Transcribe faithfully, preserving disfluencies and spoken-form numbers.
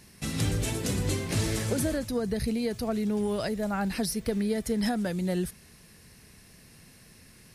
وزارة الداخلية تعلن أيضا عن حجز كميات هامة من الف